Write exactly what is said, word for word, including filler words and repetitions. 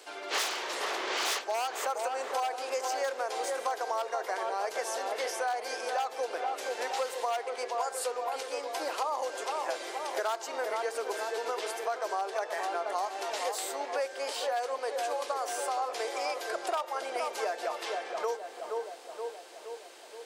पाक सरजमीन पार्टी के चेयरमैन मुस्तफा कमाल का कहना है कि सिंध के शहरी इलाकों में पीपल्स पार्टी की बदसलूकी की इंतहा हो चुकी है। कराची में मीडिया से गुफ्तगू में मुस्तफा कमाल का कहना था कि सूबे के शहरों में चौदह साल में एक कतरा पानी नहीं दिया गया। लोग